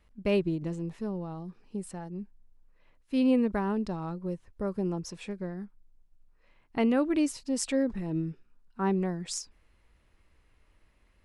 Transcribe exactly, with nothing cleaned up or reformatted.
"Baby doesn't feel well," he said, feeding the brown dog with broken lumps of sugar. "And nobody's to disturb him. I'm nurse."